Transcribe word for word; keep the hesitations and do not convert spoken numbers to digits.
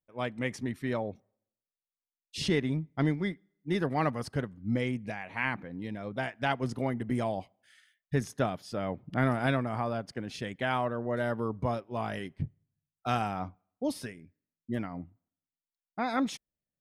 it like makes me feel shitty. I mean, we neither one of us could have made that happen. You know, that that was going to be all his stuff. So I don't I don't know how that's going to shake out or whatever. But like, uh, we'll see. You know, I, I'm sure.